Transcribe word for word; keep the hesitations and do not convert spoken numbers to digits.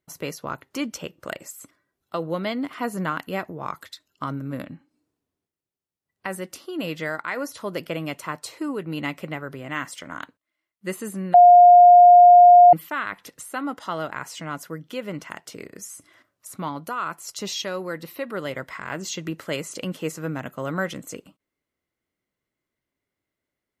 spacewalk did take place. A woman has not yet walked on the moon. As a teenager, I was told that getting a tattoo would mean I could never be an astronaut. This is not. In fact, some Apollo astronauts were given tattoos, small dots to show where defibrillator pads should be placed in case of a medical emergency.